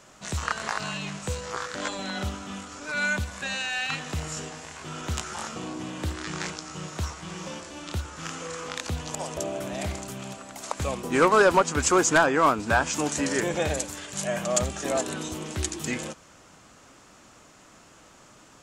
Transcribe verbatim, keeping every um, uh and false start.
You don't really have much of a choice now. You're on national T V. Yeah, well, I'm clear on this.